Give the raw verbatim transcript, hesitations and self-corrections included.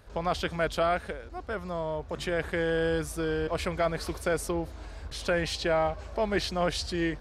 Po naszych meczach na pewno pociechy z osiąganych sukcesów, szczęścia, pomyślności.